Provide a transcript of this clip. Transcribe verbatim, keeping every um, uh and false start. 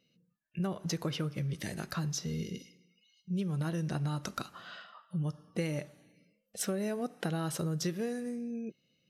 の自己表現みたいな感じにもなるんだなとか思って、それを思ったらその自分